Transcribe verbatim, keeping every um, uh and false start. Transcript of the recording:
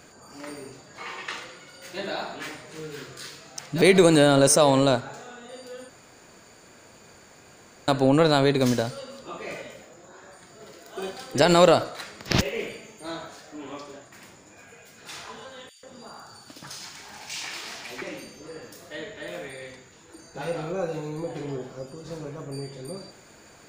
Wait கொஞ்சம் less ஆகும்ல. அப்போ உன்னோட நான் வெயிட் கம்மிட்டா ஜான் நவரா. அது